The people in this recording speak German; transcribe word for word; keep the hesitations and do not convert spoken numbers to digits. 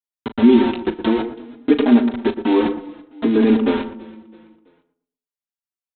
Familienstiftung mit einer Professur in Berlin.